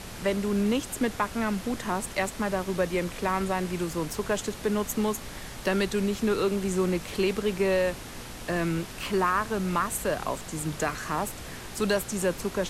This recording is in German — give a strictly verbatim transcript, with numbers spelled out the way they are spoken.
wenn du nichts mit Backen am Hut hast, erstmal darüber dir im Klaren sein, wie du so einen Zuckerstift benutzen musst, damit du nicht nur irgendwie so eine klebrige, ähm, klare Masse auf diesem Dach hast, sodass dieser Zuckerstift